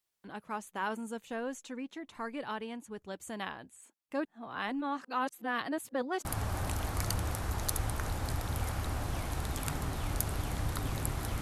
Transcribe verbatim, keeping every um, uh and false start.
across thousands of shows to reach your target audience with Libsyn Ads. Go to that and a list.